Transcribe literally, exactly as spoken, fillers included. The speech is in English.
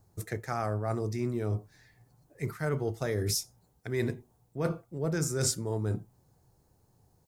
Kaká or Ronaldinho, incredible players. I mean, what what is this moment